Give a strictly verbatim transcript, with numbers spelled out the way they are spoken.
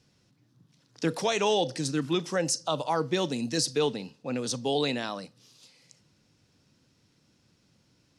They're quite old because they're blueprints of our building, this building, when it was a bowling alley.